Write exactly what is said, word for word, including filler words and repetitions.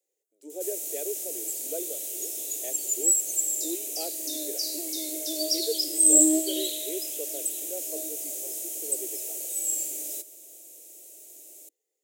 দু হাজার তেরো সালের জুলাই মাসে এক লোক ওই আর্ট লিখে রাখে। এটা দিয়ে কম্পিউটারে হেড তথা ক্রীড়া শব্দটি সংক্ষিপ্তভাবে লেখা।